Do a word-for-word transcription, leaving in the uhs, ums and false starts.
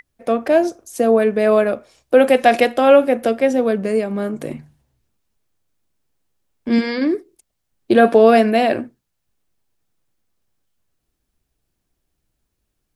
tocas se vuelve oro. Pero qué tal que todo lo que toques se vuelve diamante. Mm, y lo puedo vender.